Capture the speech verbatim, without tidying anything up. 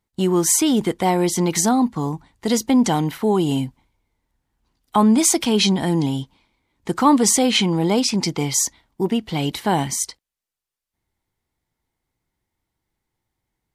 you will see that there is an example that has been done for you. On this occasion only, the conversation relating to this will be played first.